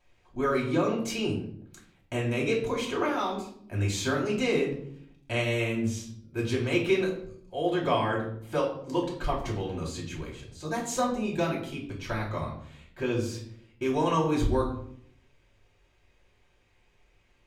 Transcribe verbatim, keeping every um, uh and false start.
where a young teen, and they get pushed around, and they certainly did, and the Jamaican older guard felt looked comfortable in those situations. So that's something you got to keep a track on, because it won't always work